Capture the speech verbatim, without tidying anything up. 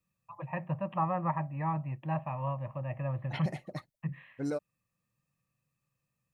أول حتة تطلع بقى الواحد يقعد يتلسع وهو بياخدها كده بس تخش. اللي